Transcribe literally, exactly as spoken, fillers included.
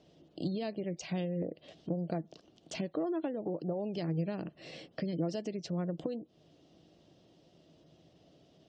이야기를 잘 뭔가 잘 끌어나가려고 넣은 게 아니라 그냥 여자들이 좋아하는 포인트